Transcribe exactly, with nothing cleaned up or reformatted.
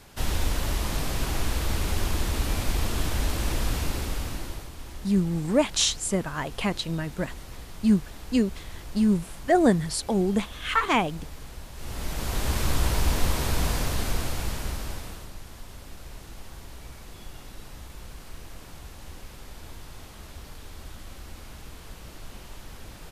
"You wretch," said I, catching my breath. You, you, you villainous old hag!"